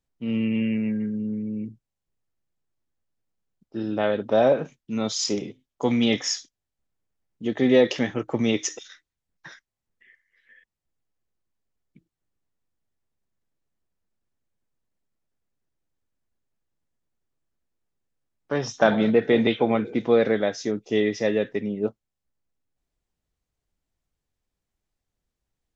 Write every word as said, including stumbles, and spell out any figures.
Mm, la verdad, no sé. Con mi ex. Yo creería que mejor con mi ex. Pues también depende como el tipo de relación que se haya tenido.